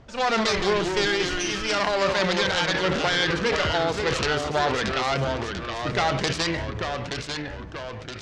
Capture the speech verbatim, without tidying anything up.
I just want to make World Series easy on Hall of Fame and you're not a good player. Just make it all switch to a squad with a god. With god pitching. God pitching. God pitching.